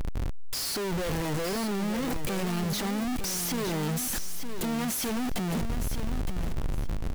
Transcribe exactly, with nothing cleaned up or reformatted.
Su verdadero nombre era John Sears y nació en